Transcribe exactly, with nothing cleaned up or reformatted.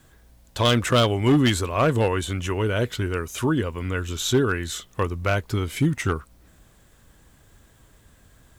time travel movies that I've always enjoyed, actually there are three of them, there's a series, are the Back to the Future